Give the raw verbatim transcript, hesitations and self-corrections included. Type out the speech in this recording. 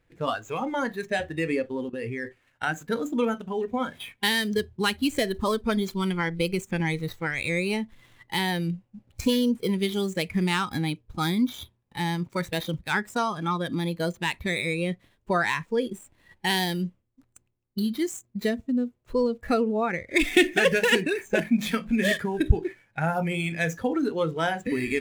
Because so I might just have to divvy up a little bit here. Uh, so tell us a little bit about the Polar Plunge. Um, the like you said, the Polar Plunge is one of our biggest fundraisers for our area. Um, teams, individuals, they come out and they plunge um, for Special Olympics Arkansas, and all that money goes back to our area for our athletes. Um, you just jump in a pool of cold water. That doesn't, that jumping in a cold pool. I mean, as cold as it was last week,